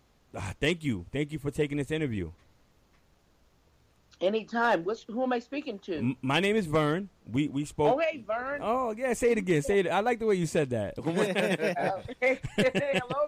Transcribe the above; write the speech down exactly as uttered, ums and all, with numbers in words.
Uh, thank you. Thank you for taking this interview. Anytime. What's, who am I speaking to? M- my name is Vern. We we spoke. Oh, hey, Vern. Oh, yeah. Say it again. Say it. I like the way you said that. Hello,